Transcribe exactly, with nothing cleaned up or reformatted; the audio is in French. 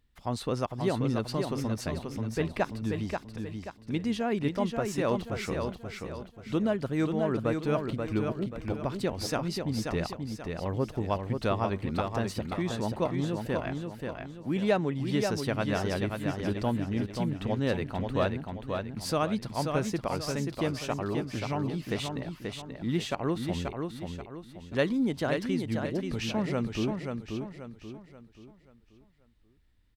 Françoise Hardy Françoise en mille neuf cent soixante-cinq, une belle carte de vie. Mais déjà, il est temps de passer à autre chose. Donald Réaumont, le batteur, quitte le groupe pour partir en service militaire. On le retrouvera plus tard avec les Martin Circus ou encore Nino Ferrer. William Olivier s'assiera derrière les flics le temps d'une ultime tournée avec Antoine. Il sera vite remplacé par le cinquième Charlot, Jean-Guy Fechner. Les Charlots sont nés. La ligne directrice du groupe change un peu.